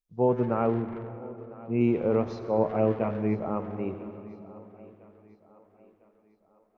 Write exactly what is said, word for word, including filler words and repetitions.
fod yn nawdd ni yr ysgol ail ganrif am ni.